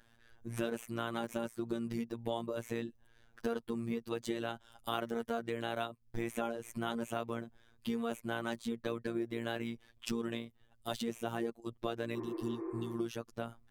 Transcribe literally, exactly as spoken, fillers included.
जर स्नानाचा सुगंधित बॉम्ब असेल तर तुम्ही त्वचेला आर्द्रता देणारा फेसाळ स्नान साबण किंवा स्नानाची टवटवी देणारी चूर्णे अशी सहाय्यक उत्पादने देखील निवडू शकता.